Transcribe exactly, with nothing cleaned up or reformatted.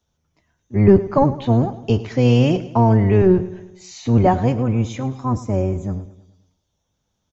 Le canton est créé en le sous la Révolution française.